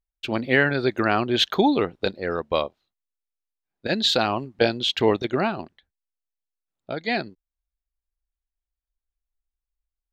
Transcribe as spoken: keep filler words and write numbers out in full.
when air near the ground is cooler than air above. Then sound bends toward the ground. Again,